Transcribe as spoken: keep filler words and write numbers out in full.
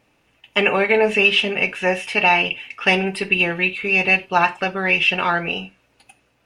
An organization exists today claiming to be a recreated Black Liberation Army.